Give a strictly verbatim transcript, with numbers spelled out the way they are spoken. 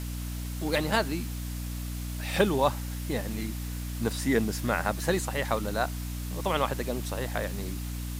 ويعني هذه حلوة يعني نفسيا نسمعها، بس هل هي صحيحة ولا لا؟ طبعا واحد قال صحيحة يعني